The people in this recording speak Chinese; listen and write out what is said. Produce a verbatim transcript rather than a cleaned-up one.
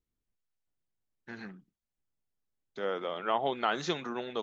嗯，对的。然后男性之中的